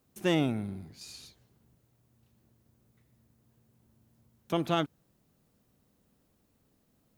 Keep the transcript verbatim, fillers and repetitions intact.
things. Sometimes